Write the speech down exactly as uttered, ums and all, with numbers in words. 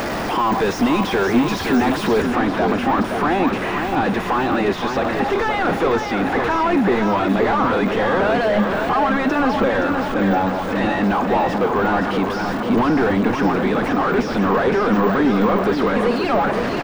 pompous nature. He just connects with Frank that much more. And Frank, uh, defiantly, is just like, I think I am a Philistine. I kind of like being one. Like, I don't really care. Like, I want to be a tennis player. And, and, and not Waltz, but Bernard keeps wondering, don't you want to be like an artist and a writer? And we're bringing you up this way.